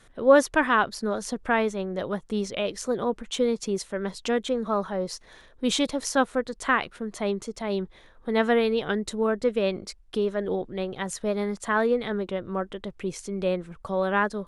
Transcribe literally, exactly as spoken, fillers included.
It was perhaps not surprising that with these excellent opportunities for misjudging Hull House, we should have suffered attack from time to time whenever any untoward event gave an opening, as when an Italian immigrant murdered a priest in Denver, Colorado.